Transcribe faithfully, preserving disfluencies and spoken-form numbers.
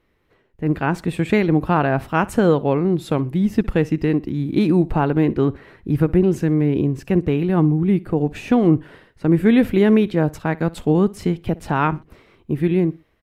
Den græske socialdemokrat er frataget rollen som vicepræsident i E U-parlamentet i forbindelse med en skandale om mulig korruption, som ifølge flere medier trækker tråde til Katar. Ifølge en